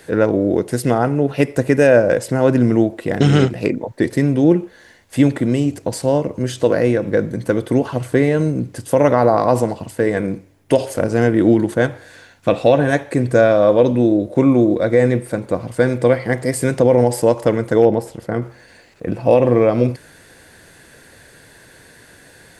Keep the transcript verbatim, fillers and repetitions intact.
لو تسمع عنه، حتة كده اسمها وادي الملوك. يعني مهم. الح- المنطقتين دول فيهم كمية آثار مش طبيعية بجد. انت بتروح حرفيا تتفرج على عظمة، حرفيا تحفة زي ما بيقولوا، فاهم؟ فالحوار هناك انت برضو كله أجانب، فانت حرفيا انت رايح هناك تحس ان انت بره مصر أكتر من انت جوه مصر، فاهم؟ الحوار ممتع.